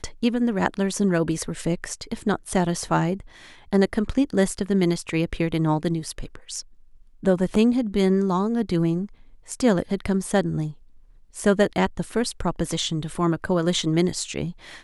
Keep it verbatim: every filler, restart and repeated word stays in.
even the rattlers and robies were fixed, if not satisfied, and a complete list of the ministry appeared in all the newspapers. Though the thing had been long a-doing, still it had come suddenly, so that at the first proposition to form a coalition ministry,